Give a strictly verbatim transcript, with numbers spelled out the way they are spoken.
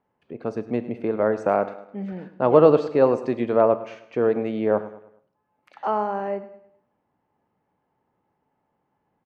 because it made me feel very sad. Mm-hmm. Now, what other skills did you develop during the year? Uh,